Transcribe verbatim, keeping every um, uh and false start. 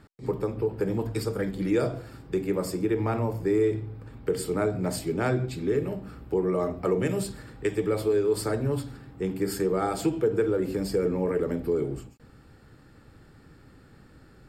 Por tanto, tenemos esa tranquilidad de que va a seguir en manos de personal nacional chileno, por lo, a lo menos este plazo de dos años en que se va a suspender la vigencia del nuevo reglamento de usos.